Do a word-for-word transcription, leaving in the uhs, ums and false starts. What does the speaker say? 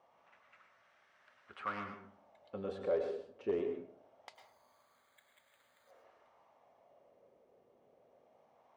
between, in this case, G